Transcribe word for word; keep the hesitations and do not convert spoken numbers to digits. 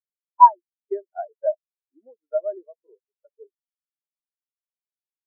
Ай, Кен Ай, да. Ему задавали вопросы такой.